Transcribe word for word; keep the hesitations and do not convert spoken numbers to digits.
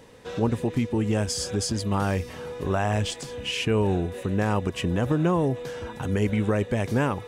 Wonderful people, yes, this is my last show for now, but you never know. I may be right back. Now,